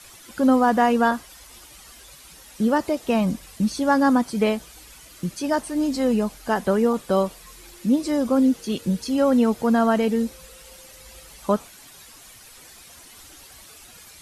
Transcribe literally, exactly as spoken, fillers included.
服の話題は、岩手県西和賀町でいちがつにじゅうよっか土曜とにじゅうごにち日曜に行われる